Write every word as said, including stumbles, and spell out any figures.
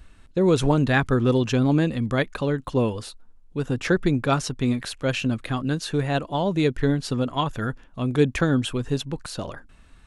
There was one dapper little gentleman in bright-colored clothes, with a chirping, gossiping expression of countenance, who had all the appearance of an author on good terms with his bookseller.